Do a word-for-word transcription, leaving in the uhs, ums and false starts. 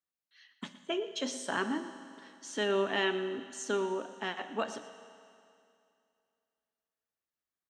I think just salmon. So, um, so uh, what's